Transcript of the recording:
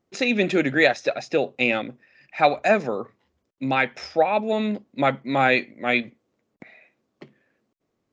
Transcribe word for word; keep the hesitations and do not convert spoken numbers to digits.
say even to a degree, I, st- I still am. However, my problem, my my my